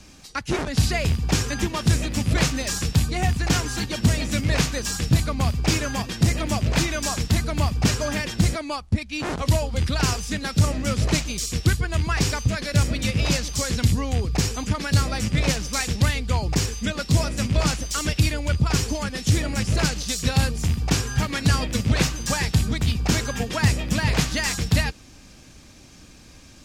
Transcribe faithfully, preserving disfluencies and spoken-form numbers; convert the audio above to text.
I keep in shape and do my physical fitness. Your head's a numb, so your brain's a miss this. Pick 'em up, eat 'em up, pick 'em up, eat 'em up, pick 'em up. Go ahead, pick 'em up, picky. I roll with clouds and I come real sticky. Ripping the mic, I plug it up in your ears, crazy and brood. I'm coming out like beers, like Rango. Miller Coors and Buds. I'ma eat 'em with popcorn and treat 'em like suds, you duds. Coming out the wick, whack, wiki, wickable, whack, black, jack, that.